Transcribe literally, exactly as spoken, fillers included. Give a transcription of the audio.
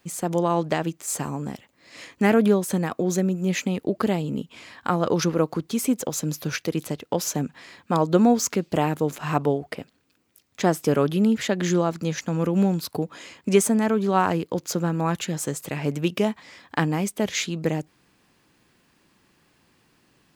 sa volal David Salner. Narodil sa na území dnešnej Ukrajiny, ale už v roku tisícosemstoštyridsaťosem mal domovské právo v Habovke. Časť rodiny však žila v dnešnom Rumunsku, kde sa narodila aj otcova mladšia sestra Hedviga a najstarší brat